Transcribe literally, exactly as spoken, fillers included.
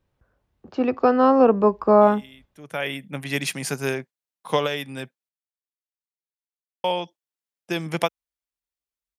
Телеканал РБК. I tutaj no, widzieliśmy niestety kolejny po tym wypadku